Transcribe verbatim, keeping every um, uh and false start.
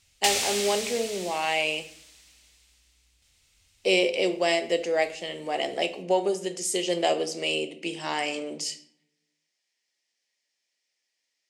I'm, I'm wondering why it, it went the direction it went in. Like, what was the decision that was made behind